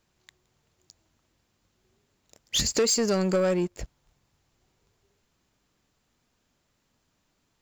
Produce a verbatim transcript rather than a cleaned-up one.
шестой сезон говорит